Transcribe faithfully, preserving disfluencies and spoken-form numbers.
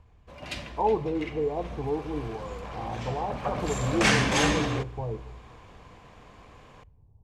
Oh, they, they absolutely were. Uh, the last couple of years, they were just like